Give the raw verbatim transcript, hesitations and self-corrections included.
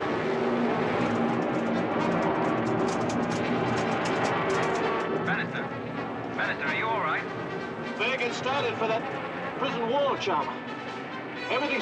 Bannister? Bannister, are you all right? Better get started for that prison wall, chum. Everything's